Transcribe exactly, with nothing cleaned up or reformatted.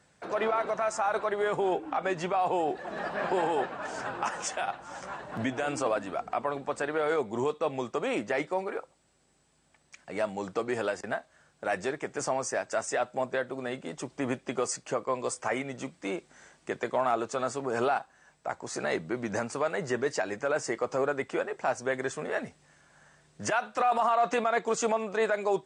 करवा कथा सार करिवे हो आमे जीवा हो हो अच्छा विधानसभा जीवा आपन पचारिबे हो गृह तो मुलतवी जाई कोन करियो आज्ञा मुलतवी हला सिना राज्य केते समस्या चाषी आत्महत्या टू नहीं कि चुक्ति भित्तिक शिक्षकों स्थायी नियुक्ति केते कोन आलोचना सब हला ताकू सिना एबे विधानसभा नहीं जेबे चलीतला से कथा गुरा देखिबानी फ्लैशबैक रे सुनिबानी यात्रा महारथी माने कृषि मंत्री